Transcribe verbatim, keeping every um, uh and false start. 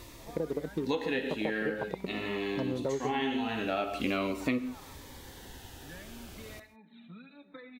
look at it here and try and line it up, you know, think